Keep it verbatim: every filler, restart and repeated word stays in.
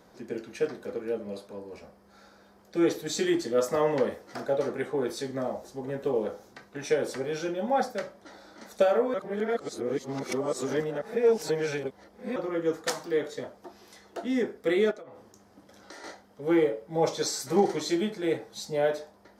и переключатель, который рядом расположен. То есть усилитель основной, на который приходит сигнал с магнитолы, включается в режиме мастер. Второй, который идет в комплекте. И при этом вы можете с двух усилителей снять